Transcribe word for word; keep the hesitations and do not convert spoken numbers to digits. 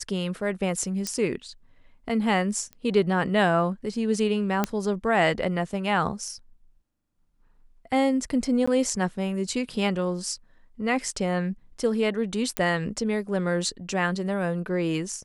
scheme for advancing his suit, and hence he did not know that he was eating mouthfuls of bread and nothing else. And continually snuffing the two candles next him till he had reduced them to mere glimmers drowned in their own grease.